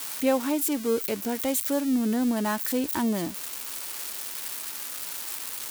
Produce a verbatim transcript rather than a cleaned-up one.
बेवहाय जेबो एदभार्टाइजफोर नुनो मोनाखै आङो।